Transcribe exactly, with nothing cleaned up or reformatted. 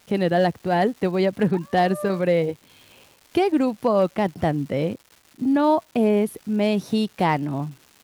general actual, te voy a preguntar sobre ¿qué grupo o cantante no es mexicano?